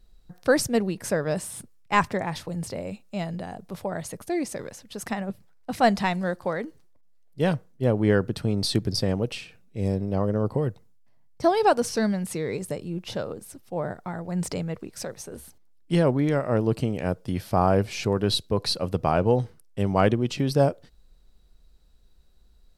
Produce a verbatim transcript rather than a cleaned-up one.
first midweek service after Ash Wednesday and uh, before our six thirty service, which is kind of a fun time to record. Yeah. Yeah. We are between soup and sandwich, and now we're going to record. Tell me about the sermon series that you chose for our Wednesday midweek services. Yeah, we are, are looking at the five shortest books of the Bible. And why did we choose that?